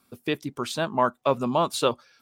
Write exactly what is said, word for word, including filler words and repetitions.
the fifty percent mark of the month. So